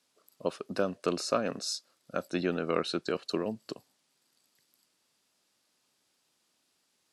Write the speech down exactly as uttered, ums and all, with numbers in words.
of Dental Science at the University of Toronto.